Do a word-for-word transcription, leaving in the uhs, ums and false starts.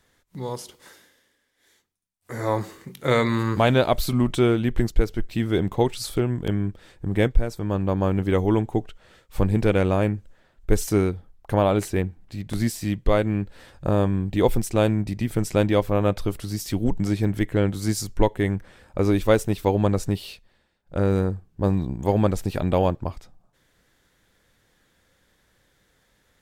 warst. Ja, ähm. Meine absolute Lieblingsperspektive im Coaches-Film, im, im Game Pass, wenn man da mal eine Wiederholung guckt, von hinter der Line, beste, kann man alles sehen. Die, du siehst die beiden, ähm, die Offense-Line, die Defense-Line, die aufeinander trifft, du siehst die Routen sich entwickeln, du siehst das Blocking. Also ich weiß nicht, warum man das nicht, äh, man, warum man das nicht andauernd macht.